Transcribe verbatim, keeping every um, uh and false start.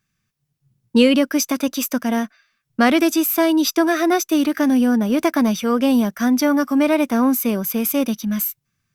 入力したテキストからまるで実際に人が話しているかのような豊かな表現や感情が込められた音声を生成できます。